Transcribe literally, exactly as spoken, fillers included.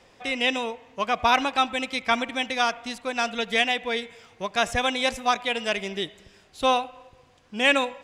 నేను ఒక ఫార్మా కంపెనీకి కమిట్మెంట్గా తీసుకొని అందులో జాయిన్ అయిపోయి ఒక సెవెన్ ఇయర్స్ వర్క్ చేయడం జరిగింది. సో నేను